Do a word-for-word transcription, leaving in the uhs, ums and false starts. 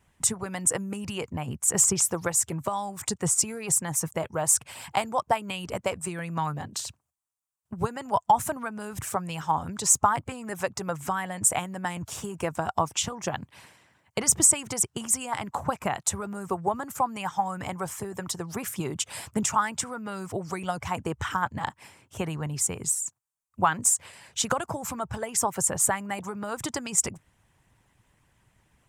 to women's immediate needs, assess the risk involved, the seriousness of that risk, and what they need at that very moment. Women were often removed from their home despite being the victim of violence and the main caregiver of children. It is perceived as easier and quicker to remove a woman from their home and refer them to the refuge than trying to remove or relocate their partner, Heriweni says. Once, she got a call from a police officer saying they'd removed a domestic